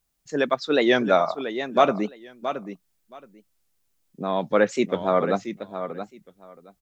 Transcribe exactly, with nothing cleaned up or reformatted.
se le pasó leyenda, su leyenda, Vardy, Vardy, Vardy. No, pobrecito, no, la verdad, pobrecito, la verdad.